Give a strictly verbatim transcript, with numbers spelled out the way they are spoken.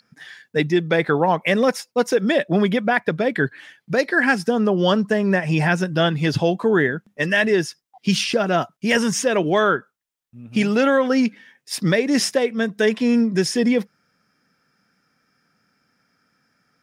they did Baker wrong. And let's, let's admit, when we get back to Baker, Baker has done the one thing that he hasn't done his whole career. And that is he shut up. He hasn't said a word. Mm-hmm. He literally made his statement thanking the city of